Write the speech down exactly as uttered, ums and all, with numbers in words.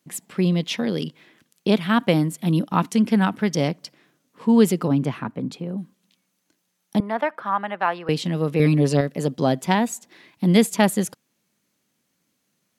prematurely. It happens, and you often cannot predict who is it going to happen to. Another common evaluation of ovarian reserve is a blood test, and this test is